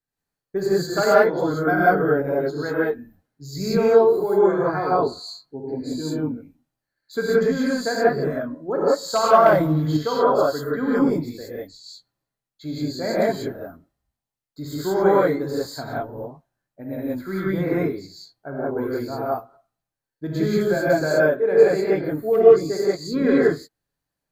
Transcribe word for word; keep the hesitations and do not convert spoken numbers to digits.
His disciples remember that it's written, "Zeal for your house will consume me." So the Jews said to him, "What sign do you show us for doing these things?" Jesus answered them, "Destroy this temple, and in three days I will raise it up." The Jews then said, "It has taken forty-six years